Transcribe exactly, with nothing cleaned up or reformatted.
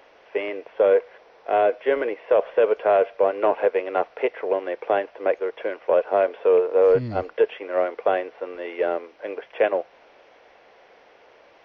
end. So uh, Germany self-sabotaged by not having enough petrol on their planes to make the return flight home, so they were mm. um, ditching their own planes in the um, English Channel.